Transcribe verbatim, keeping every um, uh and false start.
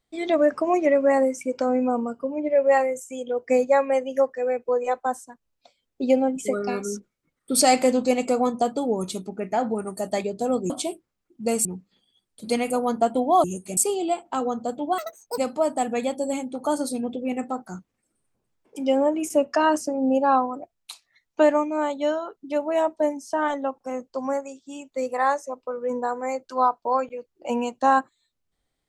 Yo le voy, ¿cómo yo le voy a decir esto a mi mamá? ¿Cómo yo le voy a decir lo que ella me dijo que me podía pasar? Y yo no le hice Bueno, caso. tú sabes que tú tienes que aguantar tu boche, porque está bueno que hasta yo te lo dije. De eso, tú tienes que aguantar tu boche, que decirle, aguantar tu boche. Después tal vez ya te dejen en tu casa si no tú vienes para acá. Yo no le hice caso y mira ahora. Pero nada, yo, yo voy a pensar en lo que tú me dijiste y gracias por brindarme tu apoyo en esta